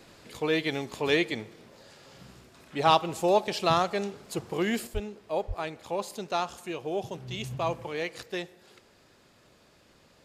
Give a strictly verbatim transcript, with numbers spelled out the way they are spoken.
Kolleginnen und Kollegen, wir haben vorgeschlagen, zu prüfen, ob ein Kostendach für Hoch- und Tiefbauprojekte